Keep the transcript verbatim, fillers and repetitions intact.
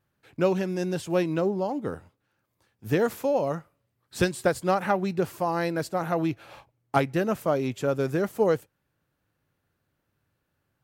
know him in this way no longer. Therefore, since that's not how we define, that's not how we identify each other, therefore, if